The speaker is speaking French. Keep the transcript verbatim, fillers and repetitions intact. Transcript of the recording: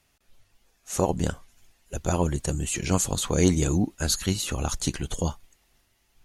Fort bien ! La parole est à Monsieur Jean-François Eliaou, inscrit sur l'article trois.